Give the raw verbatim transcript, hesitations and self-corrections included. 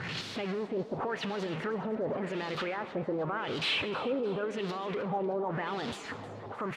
Magnesium supports more than three hundred enzymatic reactions in your body, including those involved in hormonal balance. From